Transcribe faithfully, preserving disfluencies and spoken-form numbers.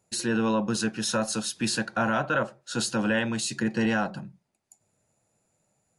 следовало бы записаться в список ораторов, составляемый секретариатом.